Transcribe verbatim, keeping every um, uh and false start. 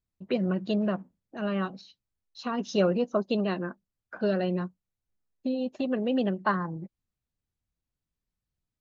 เปลี่ยนมากินแบบอะไรอะชาเขียวที่เขากินกันอะคืออะไรนะที่ที่มันไม่มีน้ำตาล